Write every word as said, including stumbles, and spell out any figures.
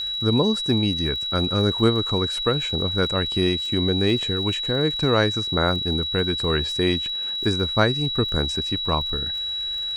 the most immediate and unequivocal expression of that archaic human nature which characterizes man in the predatory stage is the fighting propensity proper.